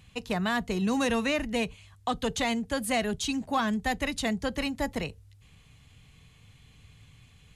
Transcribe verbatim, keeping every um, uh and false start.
e chiamate il numero verde ottocento zero cinquanta trecentotrentatré.